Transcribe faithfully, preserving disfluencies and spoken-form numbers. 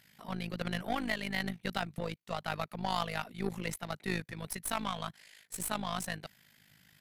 on niinku tämmöinen onnellinen, jotain voittoa tai vaikka maalia juhlistava tyyppi, mutta sitten samalla se sama asento